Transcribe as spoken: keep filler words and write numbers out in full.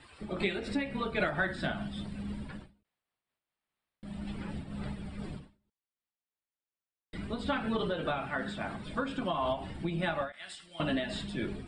Okay, let's take a look at our heart sounds. Let's talk a little bit about heart sounds. First of all, we have our S one and S two.